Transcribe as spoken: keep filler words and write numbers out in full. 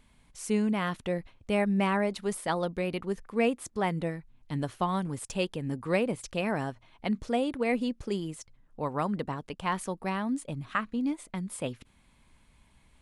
Soon after, their marriage was celebrated with great splendor, and the fawn was taken the greatest care of, and played where he pleased, or roamed about the castle grounds in happiness and safety.